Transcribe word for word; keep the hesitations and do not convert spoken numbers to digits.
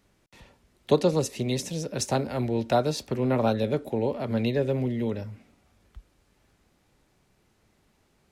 Totes les finestres estan envoltades per una ratlla de color a manera de motllura.